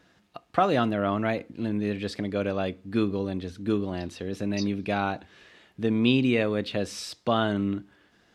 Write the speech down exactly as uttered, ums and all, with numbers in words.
probably on their own, right? And they're just going to go to like Google and just Google answers. And then you've got the media, which has spun